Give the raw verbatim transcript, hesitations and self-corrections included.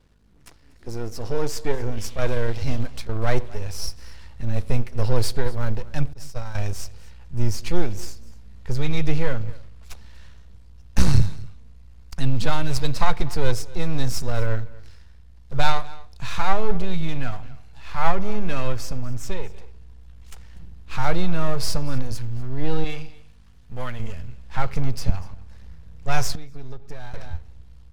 Because it was the Holy Spirit who inspired him to write this. And I think the Holy Spirit wanted to emphasize these truths because we need to hear them. And John has been talking to us in this letter about how do you know? How do you know if someone's saved? How do you know if someone is really born again? How can you tell? Last week we looked at